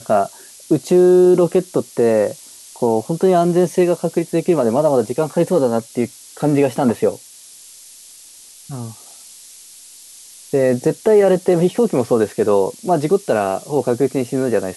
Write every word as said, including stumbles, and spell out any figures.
なんか宇宙ロケットってこう本当に安全性が確立できるまでまだまだ時間かかりそうだなっていう感じがしたんですよ。うん、で絶対あれって飛行機もそうですけど、まあ、事故ったらほぼ確実に死ぬじゃない